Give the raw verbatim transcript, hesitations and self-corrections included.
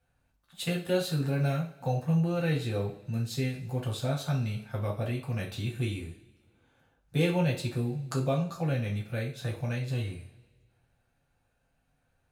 Save द चिल्ड्रेनआ गंफ्रोमबो रायजोआव मोनसे गथ'सा साननि हाबाफारि गनायथि होयो। बे गनायथिखौ गोबां खावलायनायनिफ्राय सायख'नाय जायो।